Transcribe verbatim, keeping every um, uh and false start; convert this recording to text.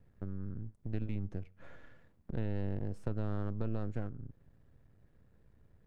dell'Inter. È stata una bella, cioè,